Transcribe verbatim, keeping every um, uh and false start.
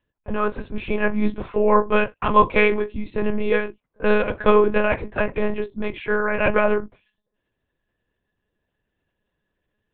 I know it's this machine I've used before, but I'm okay with you sending me a, a, a code that I can type in just to make sure, right? I'd rather